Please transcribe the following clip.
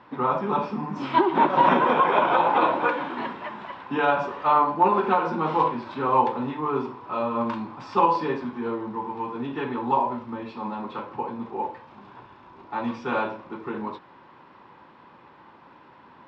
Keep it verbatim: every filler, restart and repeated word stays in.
Congratulations. Yes, um, one of the characters in my book is Joe, and he was um, associated with the Aryan Brotherhood, and he gave me a lot of information on them, which I put in the book. And he said that pretty much